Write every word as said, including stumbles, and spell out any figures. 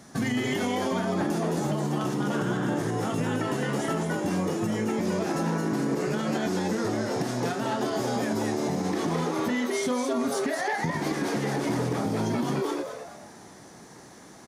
So scared.